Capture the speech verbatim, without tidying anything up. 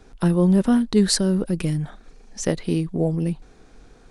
"I will never do so again," said he warmly.